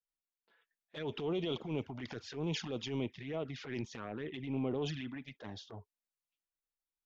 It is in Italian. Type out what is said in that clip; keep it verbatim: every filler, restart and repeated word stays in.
È autore di alcune pubblicazioni sulla geometria differenziale e di numerosi libri di testo.